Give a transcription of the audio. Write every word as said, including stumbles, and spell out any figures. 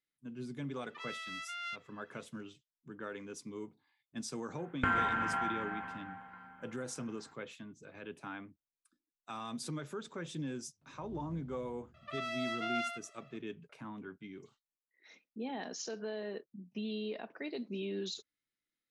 there's going to be a lot of questions uh, from our customers regarding this move. And so we're hoping that in this video, we can address some of those questions ahead of time. Um, so my first question is, how long ago did we release this updated calendar view? Yeah, so the, the upgraded views